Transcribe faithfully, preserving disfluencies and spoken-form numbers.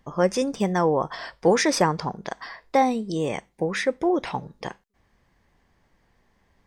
和今天的我不是相同的，但也不是不同的。